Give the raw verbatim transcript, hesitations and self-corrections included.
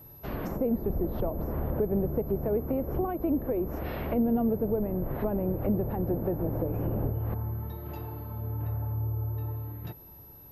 seamstresses shops within the city, so we see a slight increase in the numbers of women running independent businesses.